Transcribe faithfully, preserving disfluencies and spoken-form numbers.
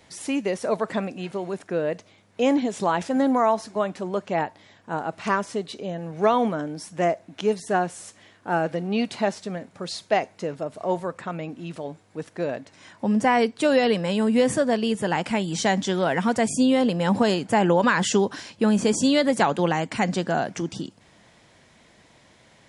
see this, overcoming evil with good, in his life. And then we're also going to look at uh, a passage in Romans that gives us uh, the New Testament perspective of overcoming evil with good. 我们在旧约里面用约瑟的例子来看以善之恶，然后在新约里面会在罗马书用一些新约的角度来看这个主题。